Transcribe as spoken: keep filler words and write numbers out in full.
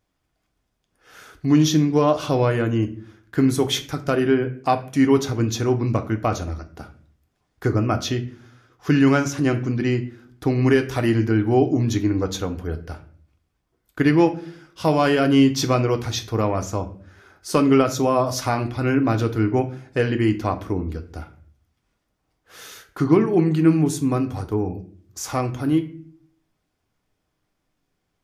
문신과 하와이안이 금속 식탁다리를 앞뒤로 잡은 채로 문 밖을 빠져나갔다. 그건 마치 훌륭한 사냥꾼들이 동물의 다리를 들고 움직이는 것처럼 보였다. 그리고 하와이안이 집 안으로 다시 돌아와서 선글라스와 상판을 마저 들고 엘리베이터 앞으로 옮겼다. 그걸 옮기는 모습만 봐도 상판이